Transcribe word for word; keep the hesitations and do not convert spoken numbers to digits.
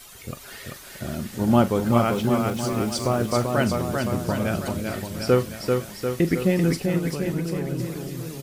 Um, well, my book, my book, my book, inspired by friends, by friends, by friends. So, so, so, it became this, became, became, became.